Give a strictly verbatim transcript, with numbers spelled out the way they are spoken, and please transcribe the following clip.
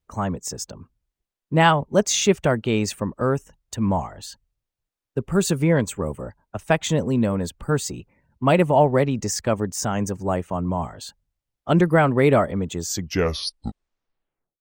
climate system. Now, let's shift our gaze from Earth to Mars. The Perseverance rover, affectionately known as Percy, might have already discovered signs of life on Mars. Underground radar images suggest that